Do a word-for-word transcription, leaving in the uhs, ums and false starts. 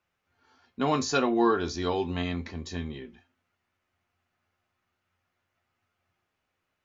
No one said a word as the old man continued.